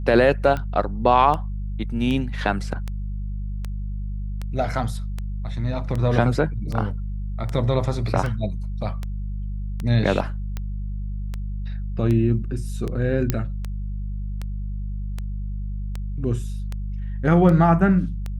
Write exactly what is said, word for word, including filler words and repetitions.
تلاتة أربعة اتنين خمسة. لا خمسة، عشان هي أكتر دولة خمسة فازت صح اه أكتر دولة فازت بكأس صح العالم، صح. ماشي. جدع. طيب السؤال ده، بص، ايه هو المعدن